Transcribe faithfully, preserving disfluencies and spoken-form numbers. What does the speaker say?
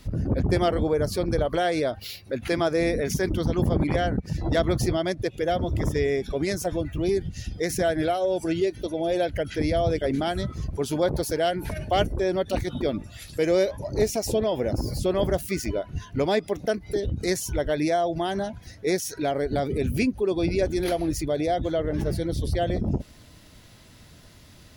el tema de recuperación de la playa, el tema del centro de salud familiar. Ya próximamente esperamos que se comience a construir ese anhelado proyecto como es el alcantarillado de Caimanes. Por supuesto serán parte de nuestra gestión, pero esas son obras, son obras físicas. Lo más importante es la calidad humana, es la, la, el vínculo que hoy día tiene la municipalidad con las organizaciones sociales.